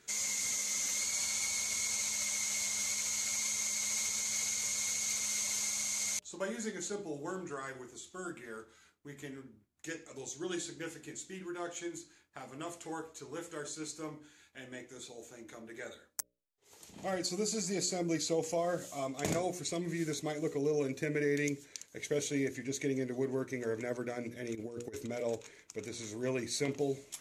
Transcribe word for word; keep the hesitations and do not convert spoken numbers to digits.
So by using a simple worm drive with a spur gear, we can get those really significant speed reductions, have enough torque to lift our system, and make this whole thing come together. Alright, so this is the assembly so far. Um, I know for some of you this might look a little intimidating, especially if you're just getting into woodworking or have never done any work with metal, but this is really simple.